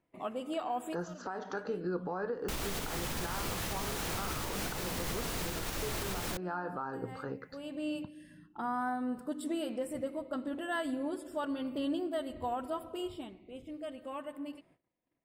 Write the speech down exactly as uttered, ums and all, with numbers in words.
और देखिए office das zweistöckige Gebäude ist durch eine klare Formensprache und eine bewusst reduzierte Materialwahl geprägt. कोई भी uh, कुछ भी जैसे देखो computer are used for maintaining the records of patient patient का रिकॉर्ड रखने के